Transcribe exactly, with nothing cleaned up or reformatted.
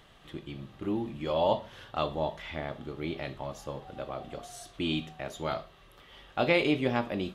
to improve your uh, vocabulary and also about your speed as well. Okay, if you have any